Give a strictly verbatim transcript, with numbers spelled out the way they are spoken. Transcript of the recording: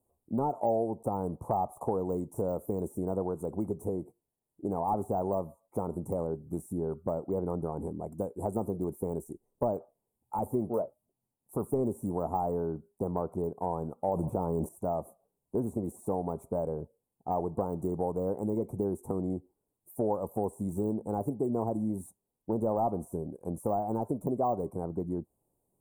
not all the time props correlate to fantasy. In other words, like we could take, you know, obviously I love Jonathan Taylor this year, but we have an under on him. Like that has nothing to do with fantasy. But I think right. for fantasy, we're higher than market on all the Giants stuff. They're just going to be so much better uh, with Brian Daboll there. And they get Kadarius Toney for a full season. And I think they know how to use Wan'Dale Robinson. And so I, and I think Kenny Golladay can have a good year.